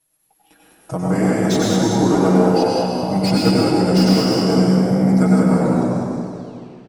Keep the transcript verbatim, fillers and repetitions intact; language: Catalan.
També és la incorpora llavors al Consell de Coordinació de la Comunitat de Madrid.